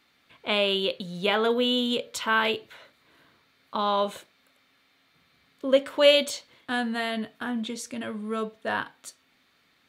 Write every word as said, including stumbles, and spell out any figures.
a yellowy type of liquid, and then I'm just gonna rub that